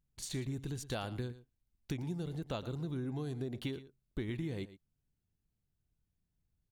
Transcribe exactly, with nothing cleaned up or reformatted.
സ്റ്റേഡിയത്തിലെ സ്റ്റാൻഡ് തിങ്ങി നിറഞ്ഞ് തകർന്നു വീഴുമോ എന്ന് എനിക്ക് പേടിയായി.